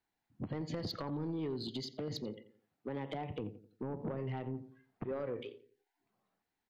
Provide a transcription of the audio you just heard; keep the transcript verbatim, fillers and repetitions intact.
Fencers commonly use displacement when attacking, not while having priority.